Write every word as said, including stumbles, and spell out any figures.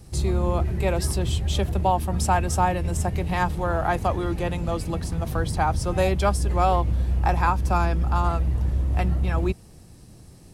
To get us to sh- shift the ball from side to side in the second half, where I thought we were getting those looks in the first half. So they adjusted well at halftime, um, and you know we